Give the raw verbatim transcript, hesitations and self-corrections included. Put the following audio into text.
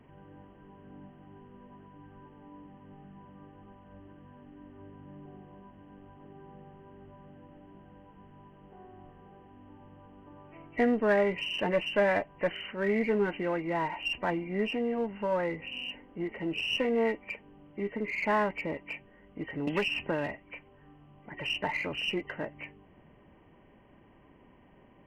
Embrace and assert the freedom of your yes by using your voice. You can sing it, you can shout it, you can whisper it like a special secret.